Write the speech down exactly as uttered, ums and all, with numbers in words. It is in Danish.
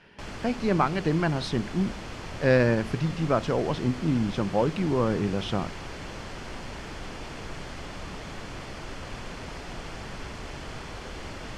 Rigtig mange af dem, man har sendt ud, øh, fordi de var til overs enten som rådgivere eller så.